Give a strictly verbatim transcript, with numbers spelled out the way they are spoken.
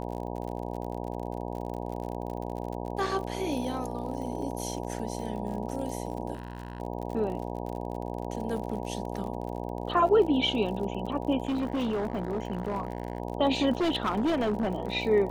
搭配一样东西一起出现圆柱形的。对，真的不知道。它未必是圆柱形，它可以其实可以有很多形状，但是最常见的可能是